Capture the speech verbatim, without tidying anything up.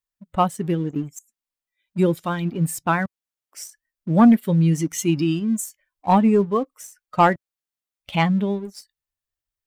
of possibilities. You'll find inspiring books, wonderful music C Ds, audiobooks, card, candles,